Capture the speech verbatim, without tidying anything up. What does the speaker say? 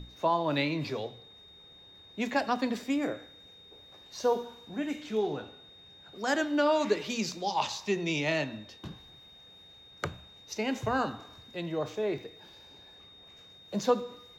fallen angel, you've got nothing to fear. So ridicule him. Let him know that he's lost in the end. Stand firm in your faith. And so